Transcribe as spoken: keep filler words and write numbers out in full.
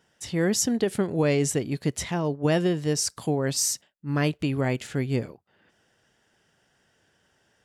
Here are some different ways that you could tell whether this course might be right for you.